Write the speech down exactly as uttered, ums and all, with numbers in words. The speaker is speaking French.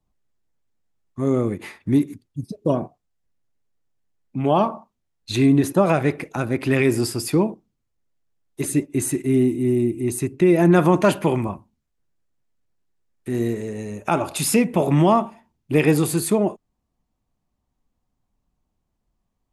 Oui, oui, oui. Mais tu sais quoi, moi, j'ai une histoire avec, avec les réseaux sociaux et c'est- et c'est- et- et- et c'était un avantage pour moi. Et alors, tu sais, pour moi, les réseaux sociaux